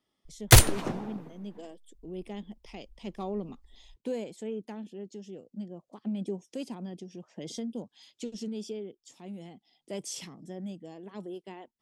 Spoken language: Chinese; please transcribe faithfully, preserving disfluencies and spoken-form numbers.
是很危险，因为你的那个桅杆太太高了嘛。对，所以当时就是有那个画面就非常的就是很生动，就是那些船员在抢着那个拉桅杆。